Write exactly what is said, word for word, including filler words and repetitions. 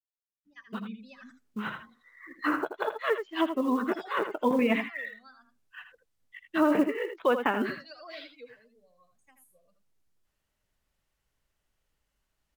吓死我了！欧耶！然后破产了。